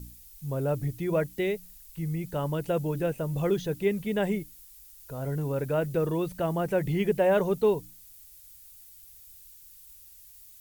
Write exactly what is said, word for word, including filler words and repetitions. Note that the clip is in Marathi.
मला भीती वाटते की मी कामाचा बोजा सांभाळू शकेन की नाही, कारण वर्गात दररोज कामाचा ढीग तयार होतो.